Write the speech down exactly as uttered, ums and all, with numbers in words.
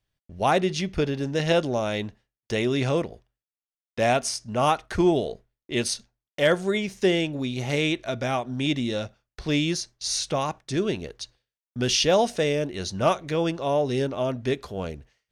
Why did you put it in the headline, Daily Hodl? That's not cool. It's everything we hate about media. Please stop doing it. Michelle Phan is not going all in on Bitcoin.